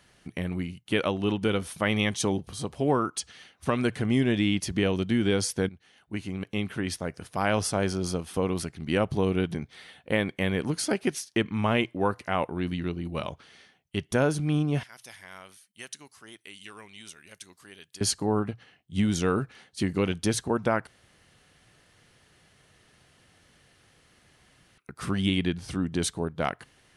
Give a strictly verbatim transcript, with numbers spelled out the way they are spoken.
and we get a little bit of financial support from the community to be able to do this, then we can increase like the file sizes of photos that can be uploaded. And, and, and it looks like it's, it might work out really, really well. It does mean you have to have, you have to go create a, your own user. You have to go create a Discord user. So you go to discord dot com, created through discord dot com.